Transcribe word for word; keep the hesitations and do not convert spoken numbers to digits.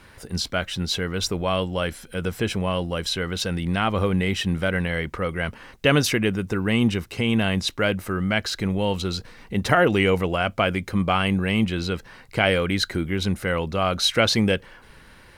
Inspection Service, the Wildlife, uh, the Fish and Wildlife Service, and the Navajo Nation Veterinary Program demonstrated that the range of canine spread for Mexican wolves is entirely overlapped by the combined ranges of coyotes, cougars, and feral dogs, stressing that